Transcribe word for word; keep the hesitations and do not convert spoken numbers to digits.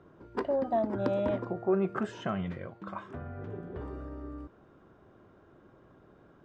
そうだね。ここにクッション入れようか。